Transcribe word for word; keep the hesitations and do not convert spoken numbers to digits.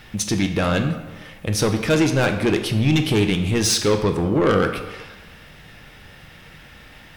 needs to be done. And so because he's not good at communicating his scope of work,